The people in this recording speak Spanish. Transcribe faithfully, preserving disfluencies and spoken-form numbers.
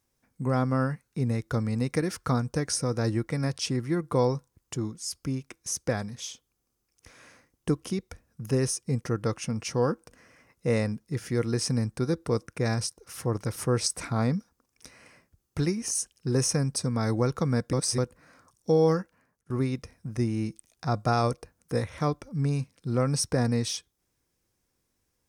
Grammar in a communicative context so that you can achieve your goal to speak Spanish. To keep this introduction short, and if you're listening to the podcast for the first time, please listen to my welcome episode or read the About the Help Me Learn Spanish